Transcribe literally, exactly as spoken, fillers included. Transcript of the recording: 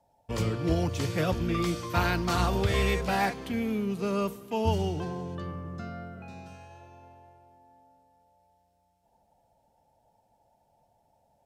Lord, won't you help me find my way back to the fold?